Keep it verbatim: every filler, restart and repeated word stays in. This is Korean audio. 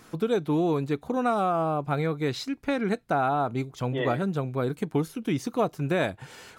보더라도 이제 코로나 방역에 실패를 했다. 미국 정부가 예. 현 정부가 이렇게 볼 수도 있을 것 같은데